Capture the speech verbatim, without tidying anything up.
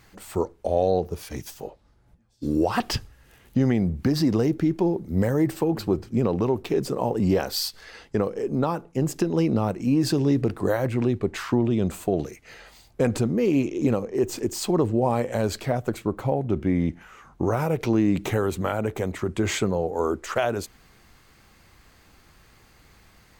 for all the faithful. What? You mean busy lay people, married folks with, you know, little kids and all? Yes. You know, not instantly, not easily, but gradually, but truly and fully. And to me, you know, it's it's sort of why as Catholics we're called to be radically charismatic and traditional or Traddist.